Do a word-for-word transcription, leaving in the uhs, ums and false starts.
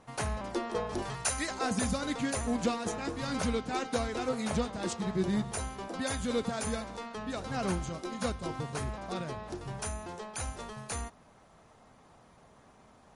این عزیزانی که اونجا هستن بیان جلوتر، دایره رو اینجا تشکیل بدید. بیان جلوتر، بیان بیا نرو اونجا، اینجا تاپ بخورید. آره